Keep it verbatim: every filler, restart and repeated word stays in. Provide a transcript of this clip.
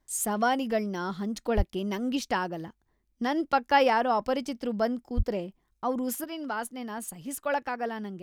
ಸವಾರಿಗಳ್ನ ಹಂಚ್ಕೊಳಕ್ಕೆ ನಂಗಿಷ್ಟ ಆಗಲ್ಲ. ನನ್ ಪಕ್ಕ ಯಾರೋ ಅಪರಿಚಿತ್ರು ಬಂದ್ ಕೂತ್ರೆ ಅವ್ರ್ ಉಸಿರಿನ್ ವಾಸ್ನೆನ ಸಹಿಸ್ಕೊಳಕ್ಕಾಗಲ್ಲ ನಂಗೆ.